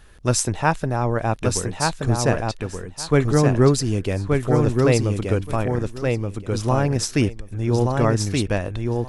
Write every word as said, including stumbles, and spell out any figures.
Less than half an hour afterwards, less than half an Cosette, hour afterwards, who had grown rosy again before the flame of a good fire, the flame of a good was lying asleep in the old gardener's bed. The old